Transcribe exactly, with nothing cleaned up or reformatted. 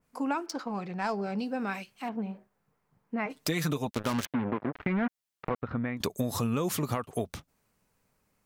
coulanter geworden. Nou, uh, niet bij mij. Echt niet. Nee. Tegen de Rotterdammers die in beroep gingen, trad de gemeente ongelooflijk hard op.